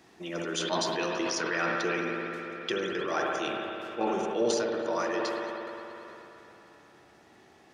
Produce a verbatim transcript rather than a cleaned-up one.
any other responsibilities around doing doing the right thing. What we've also provided